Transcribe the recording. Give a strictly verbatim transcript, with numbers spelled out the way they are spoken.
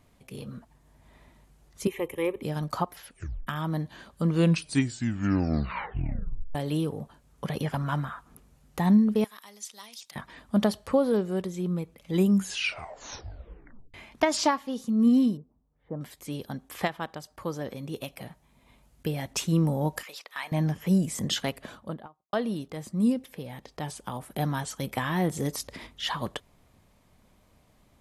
geben. Sie vergräbt ihren Kopf in Armen und wünscht sich, sie wäre Leo oder ihre Mama. Dann wäre alles leichter und das Puzzle würde sie mit links schaffen. Das schaffe ich nie, schimpft sie und pfeffert das Puzzle in die Ecke. Beatimo kriegt einen Riesenschreck und auch Olli, das Nilpferd, das auf Emmas Regal sitzt, schaut